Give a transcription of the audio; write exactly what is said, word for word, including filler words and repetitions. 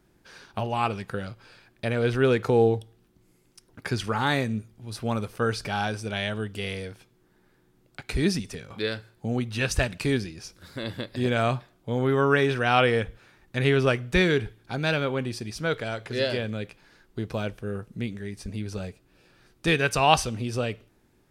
a lot of the crew. And it was really cool because Ryan was one of the first guys that I ever gave a koozie to. Yeah. When we just had koozies, you know, when we were raised rowdy. And he was like, dude, I met him at Windy City Smokeout because, yeah. again, like, we applied for meet and greets. And he was like, dude, that's awesome. He's like,